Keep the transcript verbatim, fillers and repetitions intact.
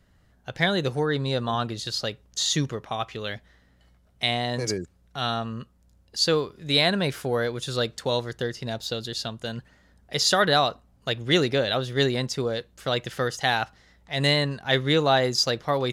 Apparently the Horimiya manga is just like super popular. And it is. um so the anime for it, which was like twelve or thirteen episodes or something, it started out like really good. I was really into it for like the first half. And then I realized like partway